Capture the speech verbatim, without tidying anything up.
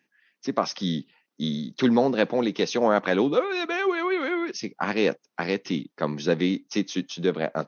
sais, parce qu'il il, tout le monde répond les questions un après l'autre. Ah, ben oui, oui, oui, oui. C'est arrête, arrêtez. Comme vous avez, tu sais, tu, tu devrais.